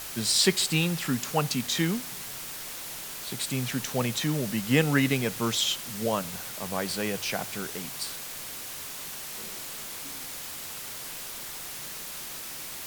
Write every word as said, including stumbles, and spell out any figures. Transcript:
is sixteen through twenty-two. sixteen through twenty-two. We'll begin reading at verse one of Isaiah chapter eight.